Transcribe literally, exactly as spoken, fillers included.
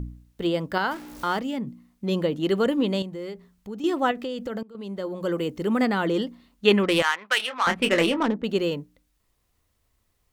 பிரியங்கா, ஆர்யன், நீங்கள் இருவரும் இணைந்து புதிய வாழ்க்கையை தொடங்கும் இந்த உங்களுடைய திருமண நாளில் என்னுடைய அன்பையும் ஆசிகளையும் அனுப்புகிறேன்.